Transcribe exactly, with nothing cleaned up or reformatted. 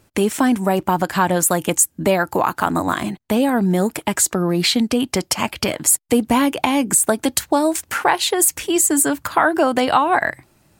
They find ripe avocados like it's their guac on the line. They are milk expiration date detectives. They bag eggs like the twelve precious pieces of cargo they are.